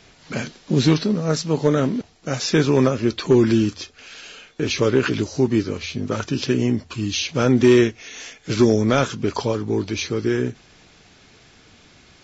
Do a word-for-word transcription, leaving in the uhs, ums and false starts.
بعد حضورتون عرض بکنم بحث رونق تولید اشاره خیلی خوبی داشتین. وقتی که این پیشوند رونق به کار برده شده